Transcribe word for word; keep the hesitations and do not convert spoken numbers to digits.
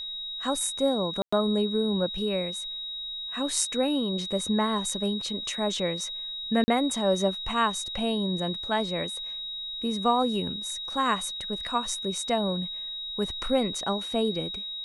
How still the lonely room appears! How strange this mass of ancient treasures, mementos of past pains and pleasures, these volumes clasped with costly stone, with print all faded,